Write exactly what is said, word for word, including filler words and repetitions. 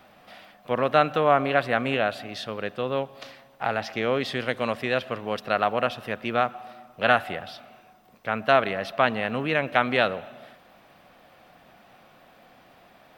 Por lo tanto, amigas y amigas, y sobre todo a las que hoy sois reconocidas por vuestra labor asociativa, gracias. Cantabria, España no hubieran cambiado